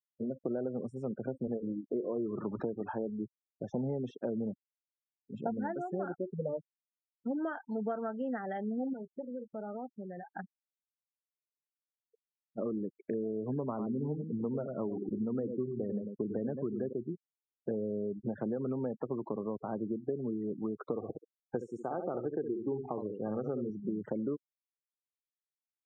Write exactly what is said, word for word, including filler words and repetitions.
الناس كلها لازم اساسا تخاف من الاي اي والروبوتات والحاجات دي عشان هي مش امنه مش طب امنه هل بس هي هم بتاخد العقل. هم مبرمجين على ان هم يتخذوا القرارات ولا لا؟ هقول لك آه، هم معلمينهم ان هم او ان هم يدوا البيانات والبيانات والداتا دي آه، بنخليهم ان هم يتخذوا قرارات عادي جدا وي- ويقترحوا. بس ساعات على فكره بيدوهم حظر، يعني مثلا مش بيخلوه